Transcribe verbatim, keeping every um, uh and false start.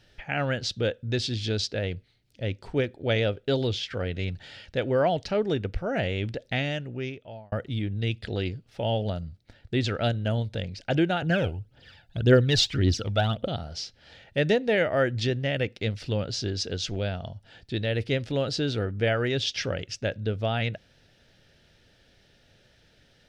parents, but this is just a a quick way of illustrating that we're all totally depraved and we are uniquely fallen. These are unknown things. I do not know. There are mysteries about us. And then there are genetic influences as well. Genetic influences are various traits that divine